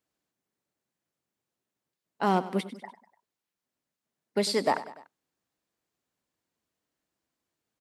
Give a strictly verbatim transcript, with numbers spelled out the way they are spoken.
呃，不是的，不是的。